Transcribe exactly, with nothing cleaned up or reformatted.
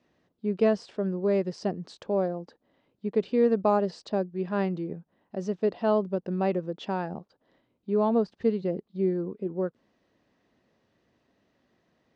You guessed from the way the sentence toiled. You could hear the bodice tug behind you, as if it held but the might of a child. You almost pitied it, you, it worked.